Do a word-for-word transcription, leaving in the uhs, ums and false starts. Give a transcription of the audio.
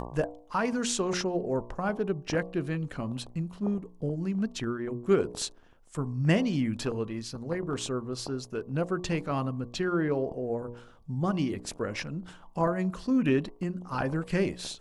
that either social or private objective incomes include only material goods. For many utilities and labor services that never take on a material or money expression are included in either case.